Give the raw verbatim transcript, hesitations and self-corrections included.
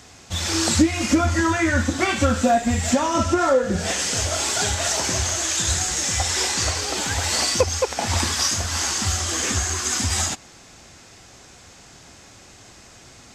Steve Cook, your leader. Spencer second. Sean third.